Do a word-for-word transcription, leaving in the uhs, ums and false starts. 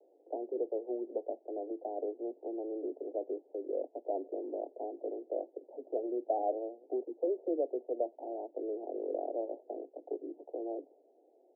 talán tudok egy húszba kezdtem el gitározni, onnan indult az egész, hogy a templomba, a kántorunk tartottak ilyen gitár úti segítséget, és oda álláltam néhány órára, aztán akkor így akkor majd